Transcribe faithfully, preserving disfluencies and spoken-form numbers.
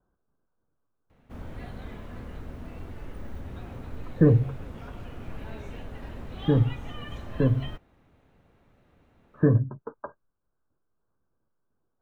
Sì, sì, sì, sì.